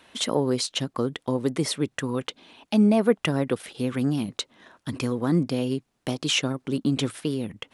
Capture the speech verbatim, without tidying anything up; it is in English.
She always chuckled over this retort and never tired of hearing it, until one day Betty sharply interfered.